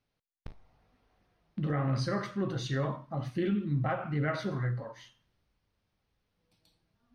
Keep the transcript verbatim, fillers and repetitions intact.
Durant la seva explotació, el film bat diversos rècords.